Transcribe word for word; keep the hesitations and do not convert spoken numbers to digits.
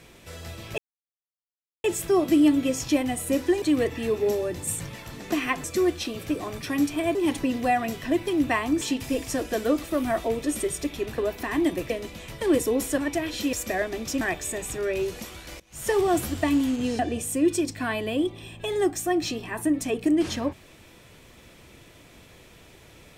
It's thought the youngest Jenner sibling due at the awards. Perhaps to achieve the on-trend hair, had been wearing clipping bangs. She picked up the look from her older sister Kim Kardashian, who is also a Kardashian, experimenting her accessory. So whilst the banging uniquely suited Kylie, it looks like she hasn't taken the chop.